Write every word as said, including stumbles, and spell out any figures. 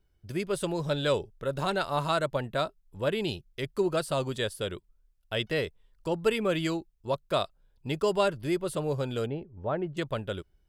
ద్వీపసమూహంలో ప్రధాన ఆహార పంట వరిని ఎక్కువగా సాగు చేస్తారు, అయితే కొబ్బరి మరియు వక్క నికోబార్ ద్వీపసమూహంలోని వాణిజ్య పంటలు.